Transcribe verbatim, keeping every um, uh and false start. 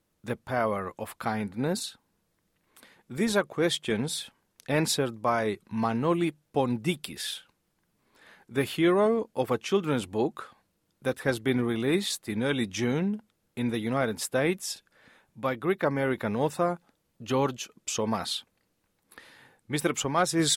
the power of kindness? These are questions answered by Manoli Pondikis, the hero of a children's book that has been released in early June in the United States by Greek-American author George Psomas. Mister Psomas is